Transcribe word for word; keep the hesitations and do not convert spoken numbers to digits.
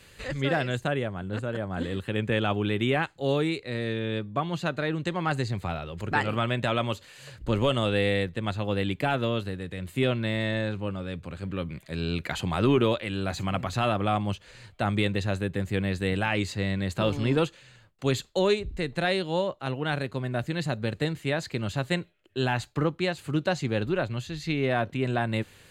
Mira, es. no estaría mal, no estaría mal. El gerente de la bulería. Hoy eh, vamos a traer un tema más desenfadado, porque vale. normalmente hablamos, pues bueno, de temas algo delicados, de detenciones, bueno, de, por ejemplo, el caso Maduro. En la semana pasada hablábamos también de esas detenciones del I C E en Estados uh-huh. Unidos. Pues hoy te traigo algunas recomendaciones, advertencias que nos hacen las propias frutas y verduras. No sé si a ti en la nevera